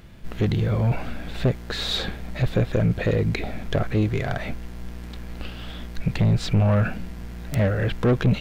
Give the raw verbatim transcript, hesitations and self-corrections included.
video fix ffmpeg.avi. Okay, some more errors. Broken